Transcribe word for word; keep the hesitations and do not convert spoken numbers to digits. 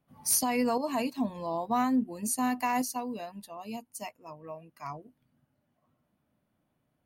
細佬喺銅鑼灣浣紗街收養左一隻流浪狗